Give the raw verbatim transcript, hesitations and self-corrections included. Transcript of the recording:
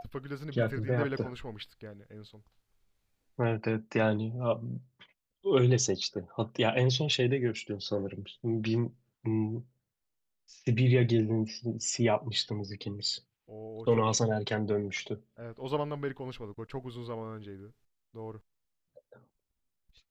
Tıp fakültesini bitirdiğinde bile yaptı. konuşmamıştık yani en son. Evet evet yani ya, öyle seçti. Hatta ya en son şeyde görüştüm sanırım. Bir hmm, Sibirya gezintisi yapmıştınız ikimiz. O çok Sonra Hasan erken dönmüştü. evet, o zamandan beri konuşmadık. O çok uzun zaman önceydi. Doğru.